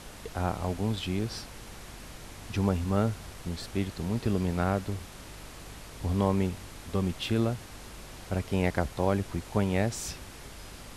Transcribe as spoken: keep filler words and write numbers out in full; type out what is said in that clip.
há alguns dias de uma irmã, um espírito muito iluminado, por nome Domitila, para quem é católico e conhece